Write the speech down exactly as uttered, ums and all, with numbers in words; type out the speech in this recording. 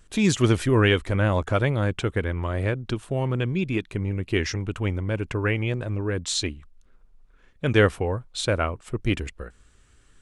Teased with the fury of canal cutting, I took it in my head to form an immediate communication between the Mediterranean and the Red Sea, and therefore set out for Petersburg.